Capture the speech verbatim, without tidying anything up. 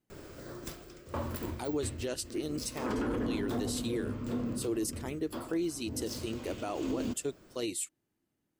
I was just in town earlier this year, so it is kind of crazy to think about what took place